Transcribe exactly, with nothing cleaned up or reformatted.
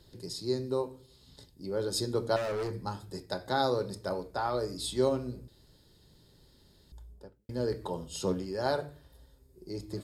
creciendo y vaya siendo cada vez más destacado en esta octava edición. Termina de consolidar este